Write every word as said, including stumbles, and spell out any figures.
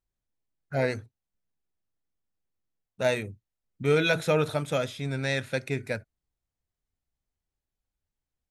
ايوه. ايوه. بيقول لك ثورة خمسة وعشرين يناير، فاكر كانت.